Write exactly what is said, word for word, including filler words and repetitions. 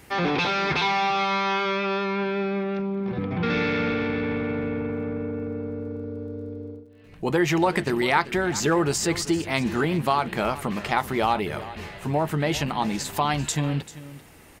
Well, there's your look at the Reactor, zero to sixty, and Green Vodka from McCaffrey Audio. For more information on these fine-tuned